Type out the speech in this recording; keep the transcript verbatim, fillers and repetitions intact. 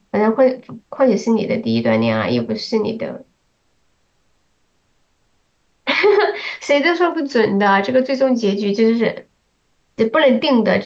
反正或或者是你的第一段恋爱，又不是你的，谁都说不准的。这个最终结局就是也不能定的，